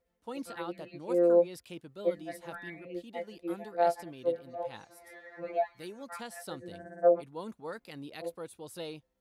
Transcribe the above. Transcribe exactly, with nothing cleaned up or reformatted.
points out that North Korea's capabilities have been repeatedly underestimated in the past. They will test something, it won't work, and the experts will say,